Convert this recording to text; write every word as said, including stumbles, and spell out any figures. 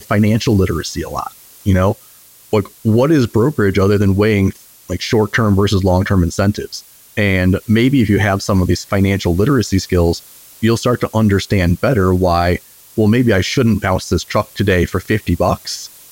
financial literacy a lot. You know, like what is brokerage other than weighing like short-term versus long-term incentives? And maybe if you have some of these financial literacy skills, you'll start to understand better why, well, maybe I shouldn't bounce this truck today for fifty bucks.